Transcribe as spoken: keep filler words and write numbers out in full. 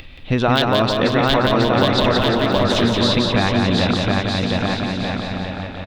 His eye lost every part of his luster to sink back and down.